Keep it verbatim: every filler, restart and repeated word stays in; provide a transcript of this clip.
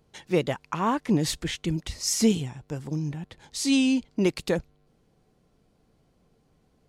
werde Agnes bestimmt sehr bewundert. Sie nickte.